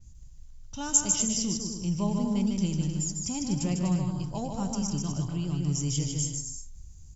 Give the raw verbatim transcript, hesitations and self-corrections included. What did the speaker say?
Class action suits involving many claimants tend to drag on if all parties do not agree on decisions.